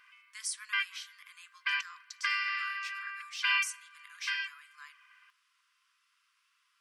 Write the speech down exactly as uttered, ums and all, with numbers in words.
This renovation enabled the dock to take large cargo ships and even ocean-going light